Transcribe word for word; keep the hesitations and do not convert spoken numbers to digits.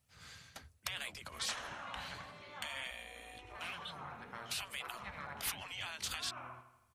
Det er rigtig godt. Øh, så vinder for nioghalvtreds